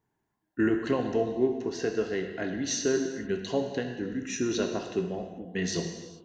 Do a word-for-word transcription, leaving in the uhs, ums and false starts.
Le clan Bongo posséderait à lui seul une trentaine de luxueux appartements ou maisons.